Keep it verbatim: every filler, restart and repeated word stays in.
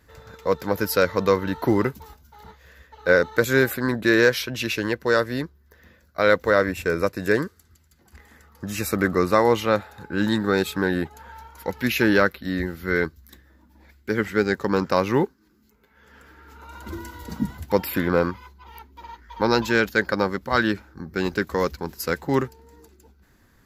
o tematyce hodowli kur. Pierwszy filmik jeszcze dzisiaj się nie pojawi, ale pojawi się za tydzień. Dzisiaj sobie go założę. Link będziecie mieli w opisie, jak i w pierwszym przypiętym komentarzu pod filmem. Mam nadzieję, że ten kanał wypali, będzie nie tylko o tematyce kur.